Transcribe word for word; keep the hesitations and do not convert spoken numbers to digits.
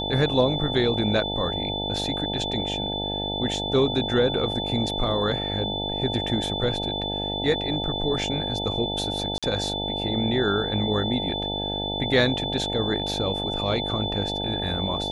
There had long prevailed in that party a secret distinction, which, though the dread of the king's power had hitherto suppressed it, yet in proportion as the hopes of success became nearer and more immediate, began to discover itself with high contest and animosity.